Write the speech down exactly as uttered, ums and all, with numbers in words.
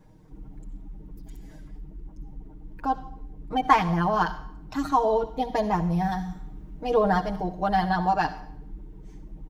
ก็ไม่แต่งแล้วอะถ้าเขายังเป็นแบบนี้ไม่รู้นะเป็นกูก็แนะนำว่าแบบ